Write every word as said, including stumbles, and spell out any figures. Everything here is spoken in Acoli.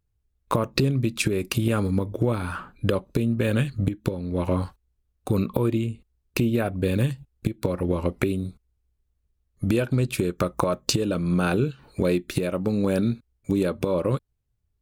Kot tin bicwe ki yamo magwar dok piny bene bipong woko, kun odi ki yat bene bipoto woko piny. Biyak me cwe pa kot tye lamal wa i pyera bungwen wi aboro